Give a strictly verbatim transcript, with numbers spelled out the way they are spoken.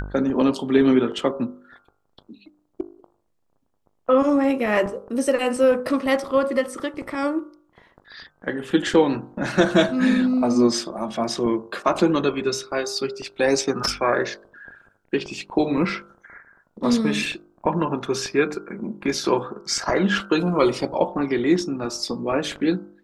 kann ich ohne Probleme wieder joggen. Oh mein Gott. Bist du dann so komplett rot wieder zurückgekommen? Ja, gefühlt schon. Also Mm, es war, war so Quatteln oder wie das heißt, so richtig Bläschen, das war echt richtig komisch. Was mm. mich auch noch interessiert, gehst du auch Seilspringen? Weil ich habe auch mal gelesen, dass zum Beispiel